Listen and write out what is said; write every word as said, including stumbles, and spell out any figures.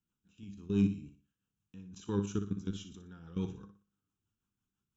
He's the lady, and the Swerve Strickland issues are not over.